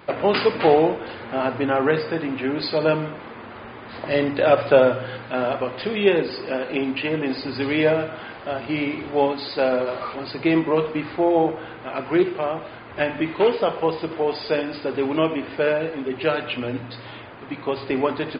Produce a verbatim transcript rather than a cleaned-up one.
Apostle Paul uh, had been arrested in Jerusalem, and after uh, about two years uh, in jail in Caesarea, uh, he was uh, once again brought before uh, Agrippa, and because Apostle Paul sensed that they would not be fair in the judgment, because they wanted to